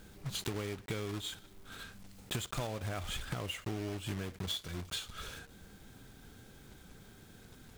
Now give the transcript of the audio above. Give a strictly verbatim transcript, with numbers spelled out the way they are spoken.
It's the way it goes. Just call it house, house rules. You make mistakes.